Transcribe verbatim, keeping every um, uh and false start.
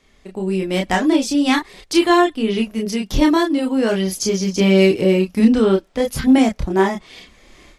고위에 당내 신야 지가기 릭든지 개만 누구여스 제제 균도 때 창매 토난